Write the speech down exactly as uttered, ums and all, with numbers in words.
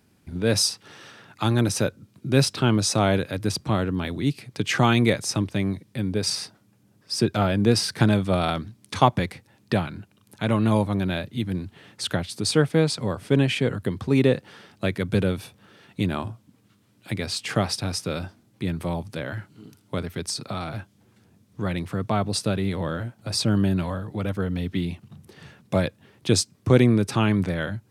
This, I'm going to set this time aside at this part of my week to try and get something in this uh, in this kind of uh, topic done. I don't know if I'm going to even scratch the surface or finish it or complete it. Like a bit of, you know, I guess trust has to be involved there, whether if it's uh, writing for a Bible study or a sermon or whatever it may be. But just putting the time there